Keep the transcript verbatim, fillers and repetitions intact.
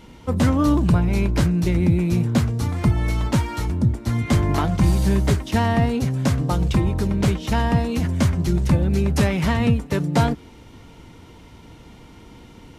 รู้ไหมกันดีบางทีเธอก็ใช่บางทีก็ไม่ใช่ดูเธอมีใจให้แต่บาง